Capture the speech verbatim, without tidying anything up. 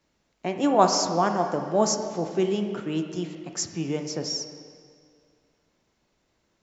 And it was one of the most fulfilling creative experiences.